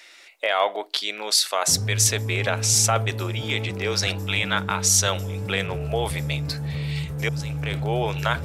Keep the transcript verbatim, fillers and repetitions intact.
É algo que nos faz perceber a sabedoria de Deus em plena ação, em pleno movimento. Deus empregou na